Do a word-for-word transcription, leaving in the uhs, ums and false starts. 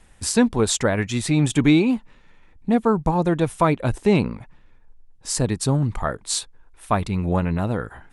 The simplest strategy seems to be, never bother to fight a thing. Set its own parts, fighting one another.